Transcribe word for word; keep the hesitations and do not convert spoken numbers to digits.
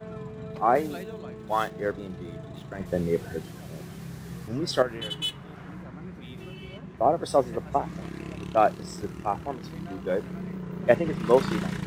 I want Airbnb to strengthen neighborhoods. When we started Airbnb, we thought of ourselves as a platform. We thought this is a platform, it's going to do good. I think it's mostly